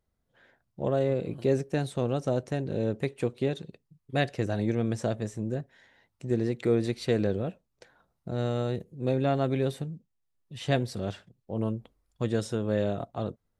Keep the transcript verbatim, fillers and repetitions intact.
Orayı gezdikten sonra zaten e, pek çok yer merkez, hani yürüme mesafesinde gidilecek görecek şeyler var. Ee, Mevlana biliyorsun Şems var. Onun hocası veya ar-